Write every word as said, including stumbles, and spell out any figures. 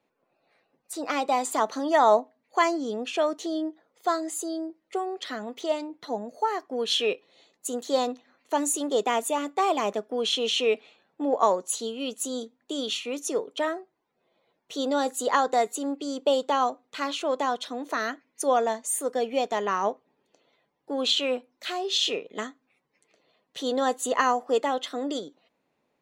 亲爱的小朋友，欢迎收听方欣中长篇童话故事。今天方欣给大家带来的故事是《木偶奇遇记》第十九章。皮诺吉奥的金币被盗，他受到惩罚，坐了四个月的牢。故事开始了。皮诺吉奥回到城里，